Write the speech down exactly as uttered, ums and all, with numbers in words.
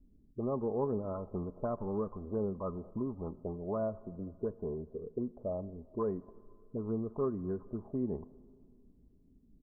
The number organized and the capital represented by this movement in the last of these decades are eight times as great as in the thirty years preceding.